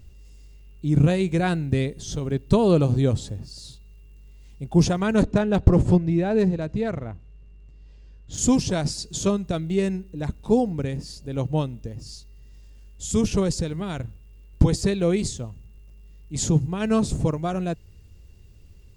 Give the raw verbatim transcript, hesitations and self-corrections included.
y Rey grande sobre todos los dioses, en cuya mano están las profundidades de la tierra. Suyas son también las cumbres de los montes. Suyo es el mar, pues Él lo hizo, y sus manos formaron la tierra.